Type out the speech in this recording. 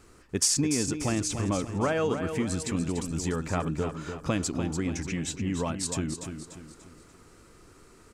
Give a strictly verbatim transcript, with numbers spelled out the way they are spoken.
It sneers at plans to promote rail. It refuses to endorse the zero carbon bill, claims it will reintroduce new rights to